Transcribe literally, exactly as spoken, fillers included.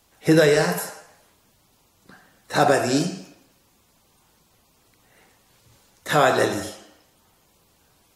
هدایت تبری توللی